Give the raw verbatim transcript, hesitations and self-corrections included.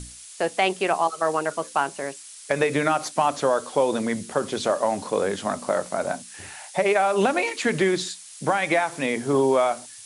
So thank you to all of our wonderful sponsors. And they do not sponsor our clothing. We purchase our own clothing. I just want to clarify that. Hey, uh, let me introduce Brian Gaffney, who uh,